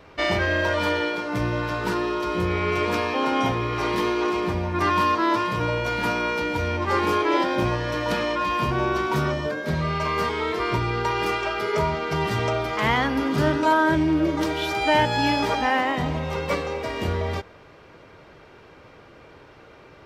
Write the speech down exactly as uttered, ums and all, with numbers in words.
And the lunch that you packed